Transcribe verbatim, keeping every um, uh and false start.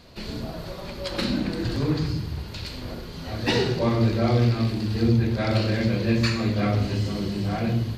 Convidar em nome de Deus, declaro aberta a décima oitava sessão ordinária